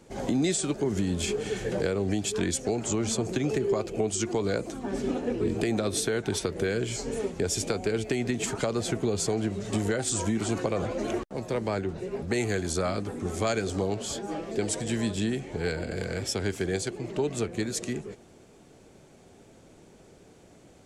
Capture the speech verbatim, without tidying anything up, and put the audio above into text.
Início do Covid eram vinte e três pontos, hoje são trinta e quatro pontos de coleta. E tem dado certo a estratégia e essa estratégia tem identificado a circulação de diversos vírus no Paraná. É um trabalho bem realizado por várias mãos. Temos que dividir é, essa referência com todos aqueles que